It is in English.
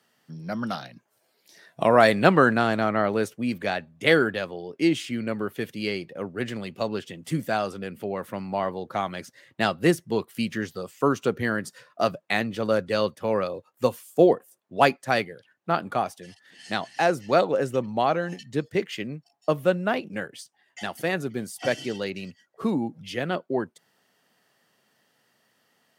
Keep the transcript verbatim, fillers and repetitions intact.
number nine. All right, number nine on our list, we've got Daredevil, issue number fifty-eight, originally published in two thousand four from Marvel Comics. Now, this book features the first appearance of Angela Del Toro, the fourth White Tiger, not in costume, now, as well as the modern depiction of the Night Nurse. Now, fans have been speculating who Jenna Ortega